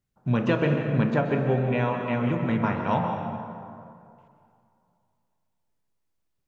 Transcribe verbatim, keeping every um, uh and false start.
เหมือนจะเป็นเหมือนจะเป็นวงแนวแนวยุคใหม่ๆเนาะ